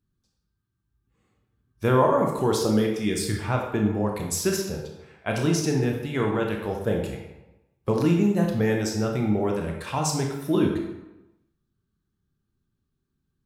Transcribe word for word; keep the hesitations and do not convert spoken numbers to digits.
There are, of course, some atheists who have been more consistent, at least in their theoretical thinking, believing that man is nothing more than a cosmic fluke.